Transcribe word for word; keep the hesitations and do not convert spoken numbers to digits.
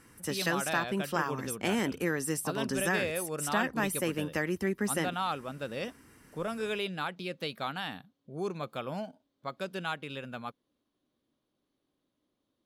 to show-stopping flowers and irresistible desserts. Start by saving thirty-three percent. அந்த நாள் வந்தது. குரங்குகளின் நாட்டியத்தை காண ஊர் மக்களும் பக்கத்து நாட்டில் இருந்த மக்கள்